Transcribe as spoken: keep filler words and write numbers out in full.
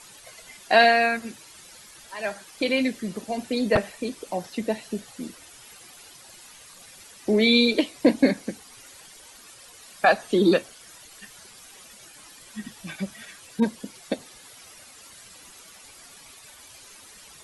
Euh, alors, quel est le plus grand pays d'Afrique en superficie? Oui, facile.